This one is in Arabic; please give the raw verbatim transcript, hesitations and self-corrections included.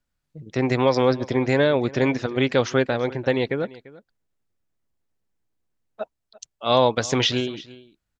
بترند معظم الناس بترند هنا، وترند في امريكا وشويه اماكن تانية كده. اه بس مش ال...